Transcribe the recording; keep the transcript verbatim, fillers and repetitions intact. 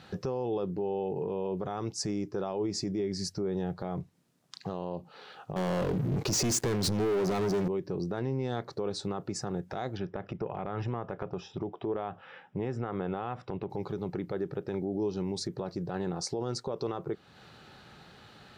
To, lebo v rámci teda O E C D existuje nejaká Uh, uh, taký systém zmluv o zamedzení dvojitého zdanenia, ktoré sú napísané tak, že takýto aranžmá, takáto štruktúra neznamená v tomto konkrétnom prípade pre ten Google, že musí platiť dane na Slovensku, a to napriek